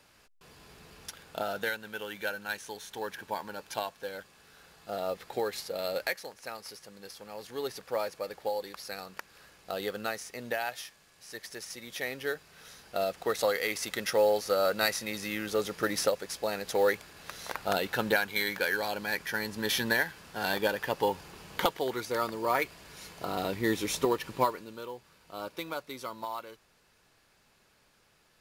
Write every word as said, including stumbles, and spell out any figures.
Uh, there in the middle you got a nice little storage compartment up top there. Uh, of course, uh, excellent sound system in this one. I was really surprised by the quality of sound. Uh, you have a nice in-dash six disc C D changer. Uh, of course, all your A C controls, uh, nice and easy to use. Those are pretty self-explanatory. Uh, you come down here, you got your automatic transmission there. I uh, got a couple cup holders there on the right. Uh, here's your storage compartment in the middle. Uh, thing about these Armada